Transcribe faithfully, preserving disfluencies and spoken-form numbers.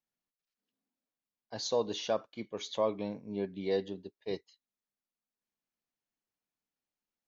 I saw the shopkeeper struggling near the edge of the pit.